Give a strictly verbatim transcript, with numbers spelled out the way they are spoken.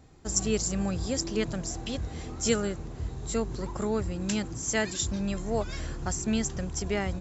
Зверь зимой ест, летом спит, делает теплой крови нет, сядешь на него, а с местом тебя